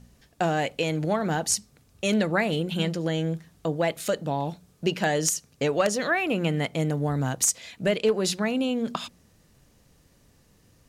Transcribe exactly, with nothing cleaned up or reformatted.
uh, in warm-ups in the rain handling a wet football because it wasn't raining in the in the warm-ups, but it was raining